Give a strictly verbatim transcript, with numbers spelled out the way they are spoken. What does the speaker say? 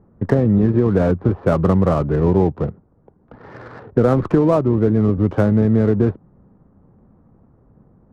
якая не з'яўляецца сябрам Рады Еўропы. Іранскія ўлады ўвялі надзвычайныя меры бяспекі